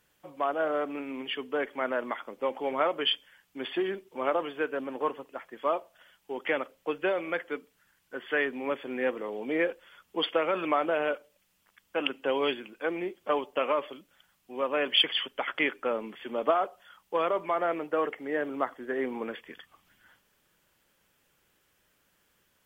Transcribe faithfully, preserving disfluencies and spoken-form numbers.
معناها من شباك معناها المحكمة. دونك هو ما هربش من السجن وما هربش زاد من غرفة الاحتفاظ، هو كان قدام مكتب السيد ممثل النيابة العمومية واستغل معناها قل التواجد الأمني أو التغافل وغاية بشكل في التحقيق فيما بعد، وهرب معناها من دورة المياه من المحكمة الجزائية من المنستير.